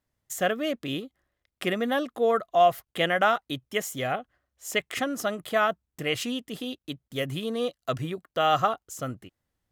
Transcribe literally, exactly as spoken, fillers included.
सर्वेपि criminal code of Canada इत्यस्य सेक्शन्सङ्ख्या त्र्यशीतिः इत्यधीने अभियुक्ताः सन्ति।